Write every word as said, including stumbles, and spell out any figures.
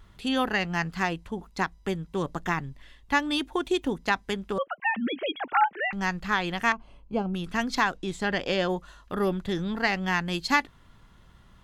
ที่แรงงานไทยถูกจับเป็นตัวประกันทั้งนี้ผู้ที่ถูกจับเป็นตัวประกันไม่ใช่เฉพาะแรงงานไทยนะคะยังมีทั้งชาวอิสราเอลรวมถึงแรงงานในชาติ